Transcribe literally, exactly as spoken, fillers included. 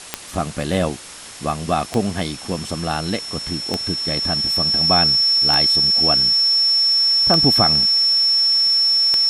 ฟังไปแล้วหวังว่าคงให้ความสำราญและก็ถึกอกถึกใจท่านผู้ฟังทางบ้านหลายสมควรท่านผู้ฟัง